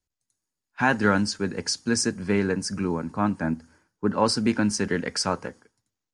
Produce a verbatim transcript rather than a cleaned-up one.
Hadrons with explicit valence gluon content would also be considered exotic.